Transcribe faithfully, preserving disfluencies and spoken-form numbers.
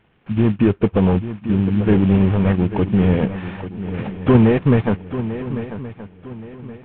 би ен пи е тъпано от две години за него, който ми е... Той не е смешен.